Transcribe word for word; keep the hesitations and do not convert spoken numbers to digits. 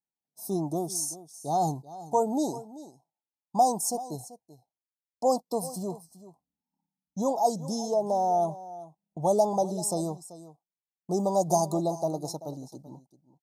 fingers. Yan. For me, mindset eh. Point of view. Yung idea na walang mali sa'yo. May mga gago lang talaga sa paligid mo.